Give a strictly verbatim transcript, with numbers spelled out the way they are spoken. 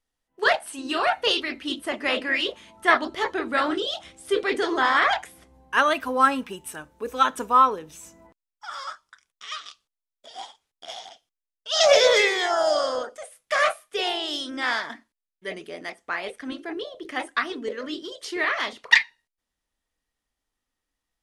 What's your favorite pizza, Gregory? Double pepperoni? Super deluxe? I like Hawaiian pizza with lots of olives. Ew! Disgusting! Then again, that's bias coming from me because I literally eat trash.